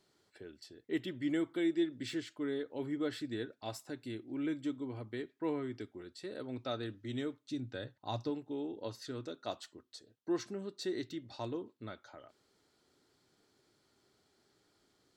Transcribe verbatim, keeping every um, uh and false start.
ফেলছে। এটি বিনিয়োগকারীদের, বিশেষ করে অভিবাসীদের আস্থাকে উল্লেখযোগ্যভাবে প্রভাবিত করেছে এবং তাদের বিনিয়োগ চিন্তায় আতঙ্ক ও অস্থিরতা কাজ করছে। প্রশ্ন হচ্ছে, এটি ভালো না খারাপ?